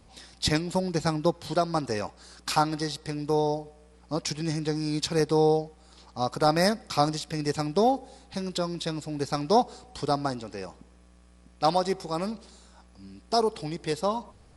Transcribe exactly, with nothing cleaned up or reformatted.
쟁송 대상도 부담만 돼요. 강제 집행도 어, 주둔 행정이 철회도 어, 그 다음에 강제 집행 대상도 행정 쟁송 대상도 부담만 인정돼요. 나머지 부과는 음, 따로 독립해서